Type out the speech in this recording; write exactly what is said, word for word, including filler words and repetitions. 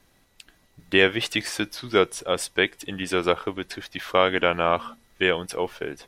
Der wichtigste Zusatzaspekt in dieser Sache betrifft die Frage danach, wer uns auffällt.